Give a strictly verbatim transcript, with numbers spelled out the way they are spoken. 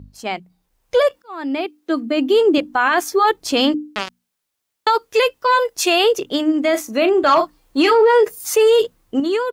option. Click on it to begin the password change. Now click on change. In this window, you will see new